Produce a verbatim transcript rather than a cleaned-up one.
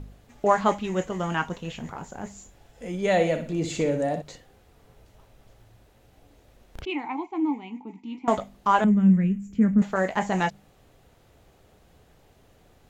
or help you with the loan application process. Yeah, yeah, please share that. Peter, I will send the link with detailed auto loan rates to your preferred S M S.